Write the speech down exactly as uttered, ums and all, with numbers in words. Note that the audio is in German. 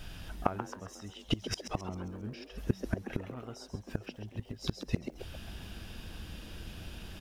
Alles, was sich dieses Parlament wünscht, ist ein klares und verständliches System.